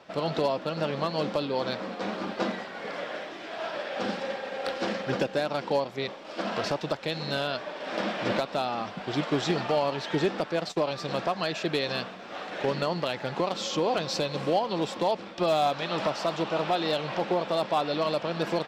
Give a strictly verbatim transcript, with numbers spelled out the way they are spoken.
pronto a prendere in mano il pallone, mette a terra Corvi, passato da Ken, giocata così così un po' rischiosetta per Sorensen, ma esce bene con Ondrejka, ancora Sorensen, buono lo stop, meno il passaggio per Valeri, un po' corta la palla, allora la prende Fortini.